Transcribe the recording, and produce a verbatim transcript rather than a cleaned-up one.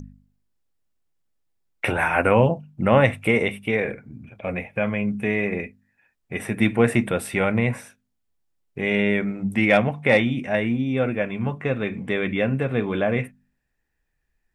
Claro, no, es que, es que honestamente ese tipo de situaciones, eh, digamos que hay, hay organismos que re- deberían de regular